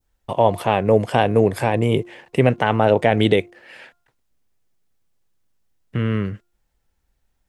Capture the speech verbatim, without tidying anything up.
อ้อมค่านมค่านู่นค่านี่ที่มันตามมากับการมีเด็กอืม